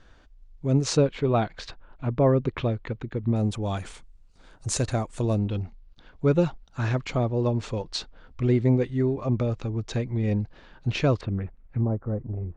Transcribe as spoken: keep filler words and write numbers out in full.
When the search relaxed, I borrowed the cloak of the good man's wife, and set out for London, whither I have travelled on foot, believing that you and Bertha would take me in and shelter me in my great need.